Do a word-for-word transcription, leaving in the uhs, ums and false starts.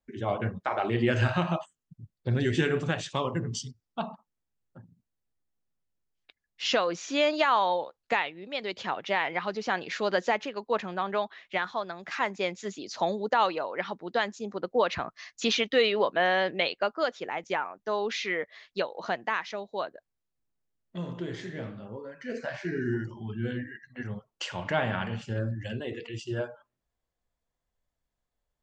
比较这种大大咧咧的，可能有些人不太喜欢我这种性格。首先要敢于面对挑战，然后就像你说的，在这个过程当中，然后能看见自己从无到有，然后不断进步的过程，其实对于我们每个个体来讲都是有很大收获的。嗯，对，是这样的，我感觉这才是我觉得这种挑战呀，这些人类的这些